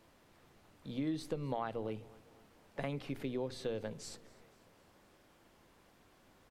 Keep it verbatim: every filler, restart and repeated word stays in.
Use them mightily. Thank you for your servants.